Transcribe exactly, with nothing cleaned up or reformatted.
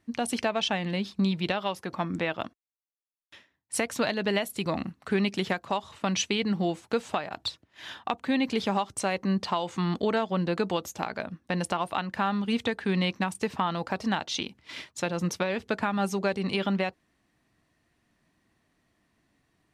dass ich da wahrscheinlich nie wieder rausgekommen wäre. Sexuelle Belästigung. Königlicher Koch von Schwedenhof gefeuert. Ob königliche Hochzeiten, Taufen oder runde Geburtstage. Wenn es darauf ankam, rief der König nach Stefano Catenacci. zweitausendzwölf bekam er sogar den Ehrenwert